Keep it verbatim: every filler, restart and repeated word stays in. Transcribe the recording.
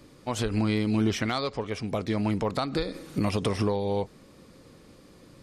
Vamos a ser muy, muy ilusionados porque es un partido muy importante. Nosotros lo